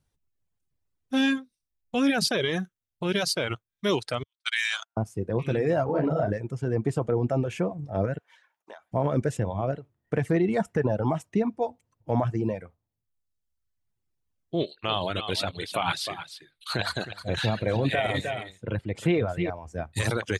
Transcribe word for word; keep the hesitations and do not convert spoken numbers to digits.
Eh, podría ser, ¿eh? Podría ser. Me gusta, me gusta la Ah, sí, ¿te gusta la idea. idea? Bueno, dale, entonces te empiezo preguntando yo. A ver, ya, vamos, empecemos. A ver, ¿preferirías tener más tiempo o más dinero? Uh, no, bueno, pero esa es muy fácil. Es una pregunta Eh, reflexiva, digamos, o sea. es